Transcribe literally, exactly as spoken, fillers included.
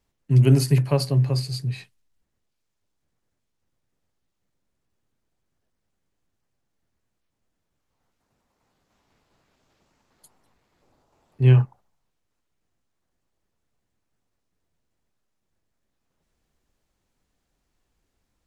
Und wenn es nicht passt, dann passt es nicht. Ja,